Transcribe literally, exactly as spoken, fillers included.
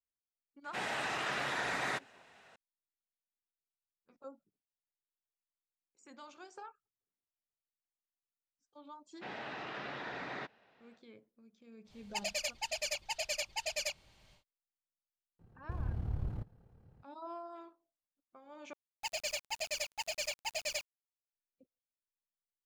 Non. Faut- C'est dangereux ça? Ils sont gentils? Ok, ok, ok. Bah. Ah. Oh. Oh,